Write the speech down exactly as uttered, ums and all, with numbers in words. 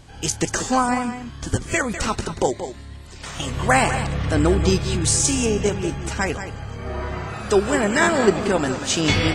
is to climb to the very top of the boat and grab the No D Q C A W title. The winner not only becoming champion,